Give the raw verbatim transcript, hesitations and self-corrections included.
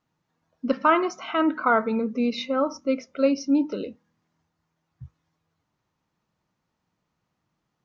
The finest hand-carving of these shells takes place in Italy.